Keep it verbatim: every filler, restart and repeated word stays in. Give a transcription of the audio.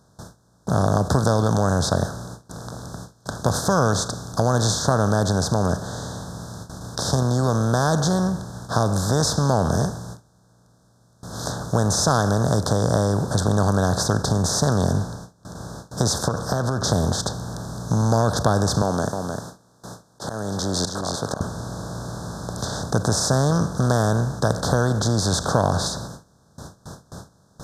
Uh, I'll prove that a little bit more in a second. But first, I want to just try to imagine this moment. Can you imagine how this moment, when Simon, a k a, as we know him in Acts thirteen, Simeon, is forever changed, marked by this moment, moment carrying Jesus' cross with him. That the same men that carried Jesus' cross